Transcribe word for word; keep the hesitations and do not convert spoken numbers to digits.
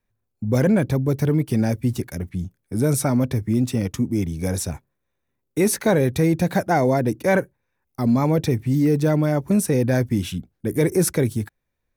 Bari na tabbatar miki na fi ki ƙarfi, zan sa matafiyin can ya tuɓe rigarsa. Iskar ta yi ta kaɗawa da ƙyar, amma matafiyi ya ja mayafinsa ya dafe shi, da ƙyar iskar ke